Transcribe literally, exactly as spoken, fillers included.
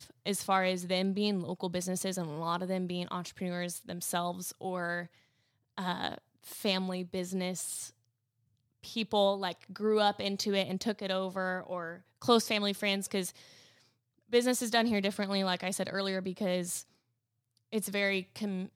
as far as them being local businesses and a lot of them being entrepreneurs themselves or uh, family business people, like grew up into it and took it over, or close family friends, because business is done here differently, like I said earlier, because it's very com-